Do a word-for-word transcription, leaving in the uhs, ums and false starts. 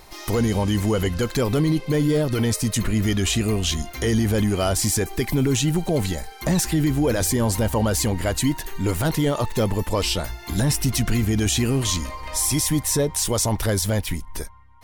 Prenez rendez-vous avec Dr Dominique Meyer de l'Institut privé de chirurgie. Elle évaluera si cette technologie vous convient. Inscrivez-vous à la séance d'information gratuite le vingt et un octobre prochain. L'Institut privé de chirurgie, six cent quatre-vingt-sept, soixante-treize vingt-huit.